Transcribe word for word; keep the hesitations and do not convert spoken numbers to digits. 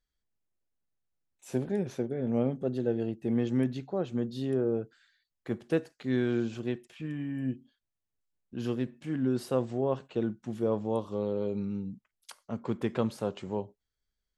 C'est vrai, c'est vrai, elle m'a même pas dit la vérité. Mais je me dis quoi? Je me dis euh, que peut-être que j'aurais pu, j'aurais pu le savoir qu'elle pouvait avoir euh, un côté comme ça, tu vois.